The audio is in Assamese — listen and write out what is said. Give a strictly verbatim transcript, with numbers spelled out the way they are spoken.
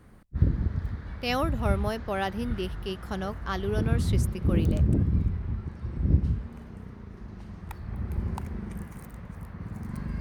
তেওঁৰ ধৰ্মই পৰাধীন দেশকেইখনক আলোড়নৰ সৃষ্টি কৰিলে।